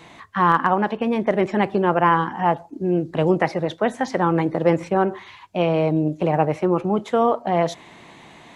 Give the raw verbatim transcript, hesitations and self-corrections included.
Haga una pequeña intervención, aquí no habrá uh, preguntas y respuestas, será una intervención eh, que le agradecemos mucho. Eh,